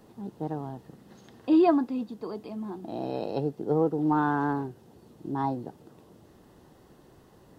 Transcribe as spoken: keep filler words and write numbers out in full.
Pero eh ya mo tayo dito ito emang. Eh itu rumah naik.